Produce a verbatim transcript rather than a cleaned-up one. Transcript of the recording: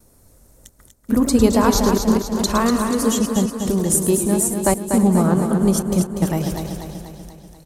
Blutige Darstellung mit brutalen physischen Vernichtungen des Gegners sei inhuman und nicht kindgerecht.